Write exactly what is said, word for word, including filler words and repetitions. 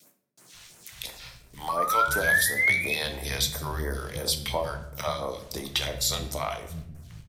Michael Jackson began his career as part of the Jackson Five.